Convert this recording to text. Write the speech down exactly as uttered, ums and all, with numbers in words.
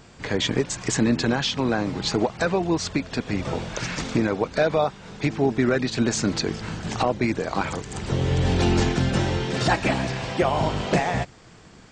It's, it's an international language, so whatever will speak to people, you know, whatever people will be ready to listen to, I'll be there, I hope. Check out your bag.